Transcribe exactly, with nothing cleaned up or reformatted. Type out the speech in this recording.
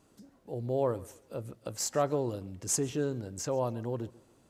or more of, of, of struggle and decision and so on in order